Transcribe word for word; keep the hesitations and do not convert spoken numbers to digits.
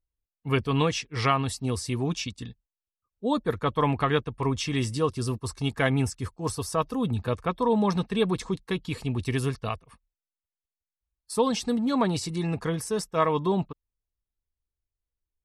В эту ночь Жанну снился его учитель. Опер, которому когда-то поручили сделать из выпускника минских курсов сотрудника, от которого можно требовать хоть каких-нибудь результатов. Солнечным днем они сидели на крыльце старого дома